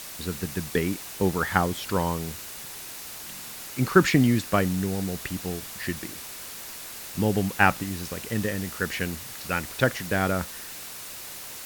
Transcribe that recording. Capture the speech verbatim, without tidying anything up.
of the debate over how strong encryption used by normal people should be. Mobile app that uses like end-to-end encryption designed to protect your data.